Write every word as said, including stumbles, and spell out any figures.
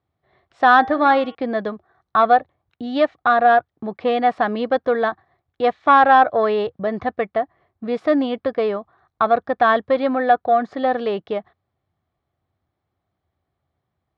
സാധുവായിരിക്കുന്നതും അവർ E F R R മുഖേന സമീപത്തുള്ള F R R ഒയെ ബന്ധപ്പെട്ട് വിസ നീട്ടുകയോ അവർക്ക് താൽപ്പര്യമുള്ള കോൺസുലറിലേക്ക്